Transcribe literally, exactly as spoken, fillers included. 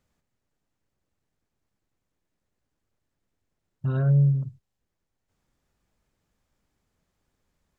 Ha.